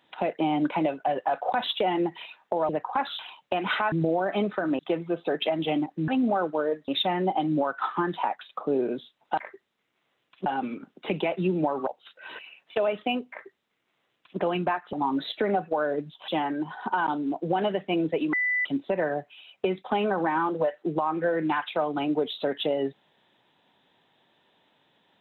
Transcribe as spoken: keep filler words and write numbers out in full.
put in kind of a, a question or the question and have more information, gives the search engine more words and more context clues uh, um, to get you more results. So I think going back to a long string of words, Jen, um, one of the things that you might consider is playing around with longer natural language searches